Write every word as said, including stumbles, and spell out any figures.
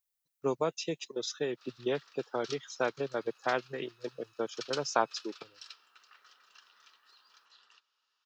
ربات یک نسخه پی دی اف که تاریخ زده و به طرز ایمیل امضا شده را ثبت می‌کند.